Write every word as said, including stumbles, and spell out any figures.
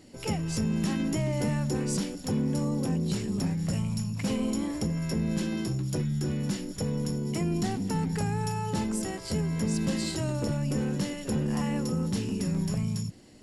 Guess I never seem to know what you are thinking. And if a girl looks at you, it's for sure you're little, I will be a wink.